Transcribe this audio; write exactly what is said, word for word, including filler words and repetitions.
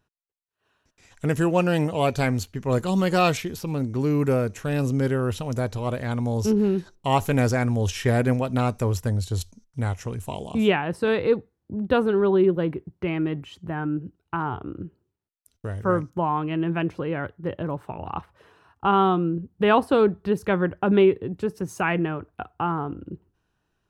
And if you're wondering, a lot of times people are like, oh my gosh, someone glued a transmitter or something like that to a lot of animals. Mm-hmm. Often as animals shed and whatnot, those things just naturally fall off. Yeah, so it doesn't really like damage them um, right, for right. long, and eventually are, it'll fall off. Um, they also discovered, ama- just a side note, um,